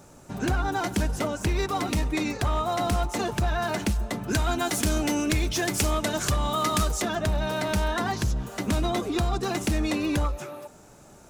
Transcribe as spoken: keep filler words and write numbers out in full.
لعنت به تو زیبای بی عاطفه، لعنت به اونی که تو به خاطرش منو یادت نمیاد.